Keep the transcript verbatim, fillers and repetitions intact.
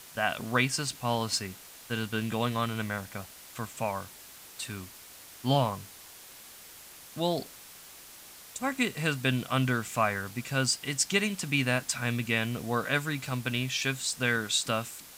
that racist policy that has been going on in America for far too long. Well, Target has been under fire because it's getting to be that time again where every company shifts their stuff